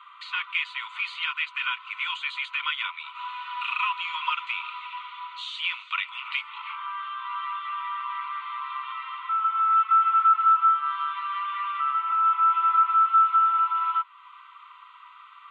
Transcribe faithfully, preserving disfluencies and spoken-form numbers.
Mensaje se oficia desde la Arquidiócesis de Miami. Radio Martí, siempre contigo.